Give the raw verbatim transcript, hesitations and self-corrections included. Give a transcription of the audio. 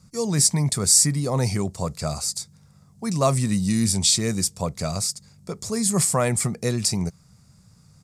You're listening to a City on a Hill podcast. We'd love you to use and share this podcast, but please refrain from editing the